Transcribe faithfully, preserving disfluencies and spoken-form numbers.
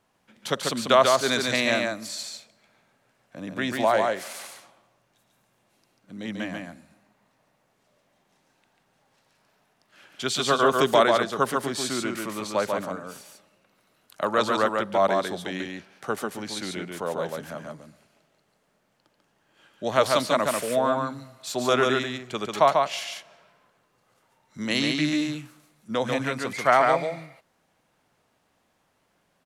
took some dust in his hands, and he breathed life and made man. Just as our earthly bodies are perfectly suited for this life on earth, our resurrected bodies will be perfectly suited for a life in heaven. We'll have some kind of form, solidity to the touch, maybe no hindrance of travel.